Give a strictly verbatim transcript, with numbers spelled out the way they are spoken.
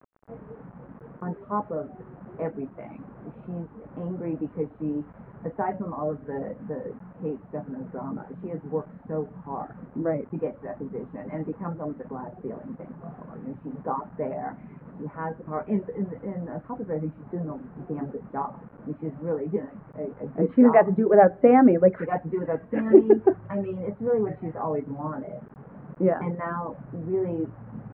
on top of everything, she's angry because she, aside from all of the, the Kate Stefano drama, she has worked so hard right. to get to that position, and it becomes almost a glass ceiling thing for her. You know, she got there, she has the power, and, and, and on top of it, I think she's doing a damn good job. I mean, she's really doing a, a good and she job. got to do it without Sammy. Like she got to do it without Sammy. I mean, it's really what she's always wanted. Yeah. And now, really,